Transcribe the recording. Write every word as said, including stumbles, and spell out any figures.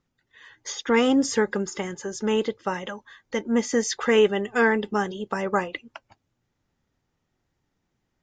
Strained circumstances made it vital that Missus Craven earned money by writing.